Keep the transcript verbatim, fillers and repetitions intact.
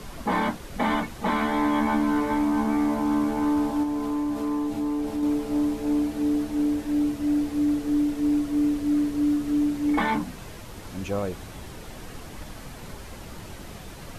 Enjoy.